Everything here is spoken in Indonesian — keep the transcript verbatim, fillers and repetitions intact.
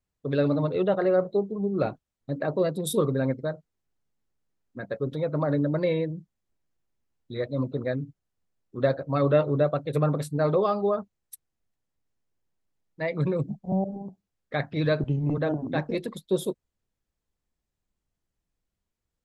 Aku bilang sama teman, "Eh, udah kalian tunggu dulu lah. Nanti aku nanti usul," aku bilang gitu kan. Nah, tapi untungnya teman ada yang nemenin. Lihatnya mungkin kan, udah mau udah udah pakai cuman pakai sendal doang gua naik gunung. Oh, Kaki udah udah kedinginan kaki gitu. itu ketusuk.